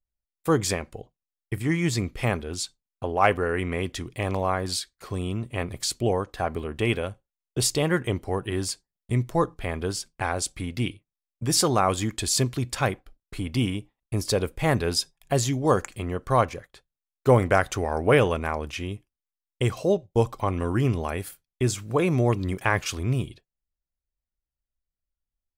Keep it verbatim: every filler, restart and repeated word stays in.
For example, if you're using Pandas, a library made to analyze, clean, and explore tabular data, the standard import is import pandas as P D. This allows you to simply type P D instead of pandas as you work in your project. Going back to our whale analogy, a whole book on marine life is way more than you actually need.